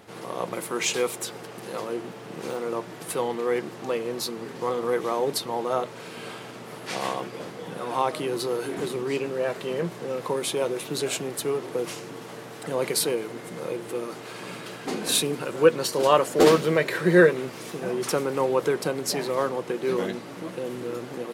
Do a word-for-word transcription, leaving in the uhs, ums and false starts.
uh, my first shift. You know, I ended up filling the right lanes and running the right routes and all that. Um, you know, hockey is a is a read and react game, and of course, yeah, there's positioning to it. But you know, like I say, I've uh, seen, I've witnessed a lot of forwards in my career, and you know, you tend to know what their tendencies are and what they do, and, and uh, you know.